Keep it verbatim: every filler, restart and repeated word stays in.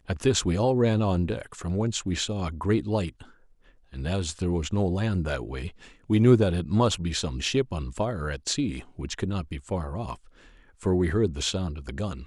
At this we all ran on deck, from whence we saw a great light, and as there was no land that way, we knew that it must be some ship on fire at sea, which could not be far off, for we heard the sound of the gun.